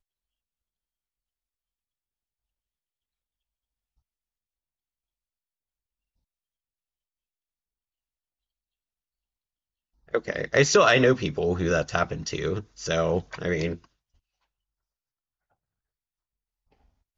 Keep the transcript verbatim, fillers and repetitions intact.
Okay. I still I know people who that's happened to. So, I mean,